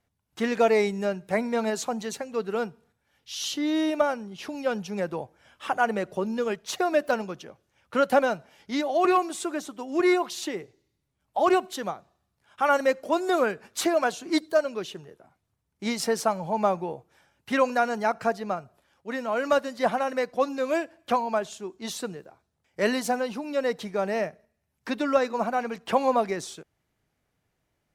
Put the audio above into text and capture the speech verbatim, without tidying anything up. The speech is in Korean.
길갈에 있는 백 명의 선지 생도들은 심한 흉년 중에도 하나님의 권능을 체험했다는 거죠. 그렇다면 이 어려움 속에서도 우리 역시 어렵지만 하나님의 권능을 체험할 수 있다는 것입니다. 이 세상 험하고 비록 나는 약하지만 우리는 얼마든지 하나님의 권능을 경험할 수 있습니다. 엘리사는 흉년의 기간에 그들로 하여금 하나님을 경험하게 했어요.